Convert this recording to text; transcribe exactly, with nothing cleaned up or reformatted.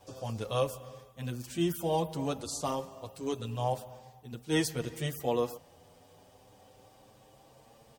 upon the earth, and if the tree fall toward the south or toward the north, in the place where the tree falleth,